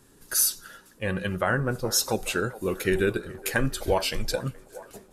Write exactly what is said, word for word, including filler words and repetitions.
an environmental sculpture located in Kent, Washington.